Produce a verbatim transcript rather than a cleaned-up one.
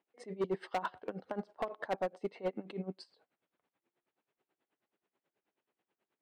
zivile Fracht- und Transportkapazitäten genutzt.